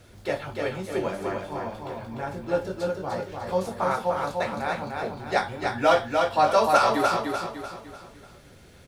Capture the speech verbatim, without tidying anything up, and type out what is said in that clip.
แกทำแกให้สวยไว้พอแกทำหน้าเลิศเลิศไว้เขาสปาเขาแต่งหน้าทำผมอยากอยากเลิศเลิศพอเจ้าสาวอยู่